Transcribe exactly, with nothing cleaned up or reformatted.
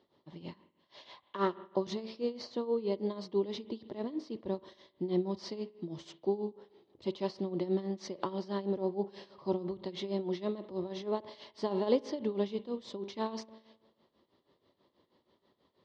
stravě. A ořechy jsou jedna z důležitých prevencí pro nemoci mozku, předčasnou demenci, Alzheimerovu chorobu, takže je můžeme považovat za velice důležitou součást